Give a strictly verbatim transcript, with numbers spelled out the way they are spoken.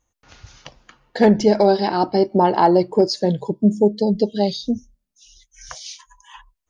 Könnt ihr eure Arbeit mal alle kurz für ein Gruppenfoto unterbrechen?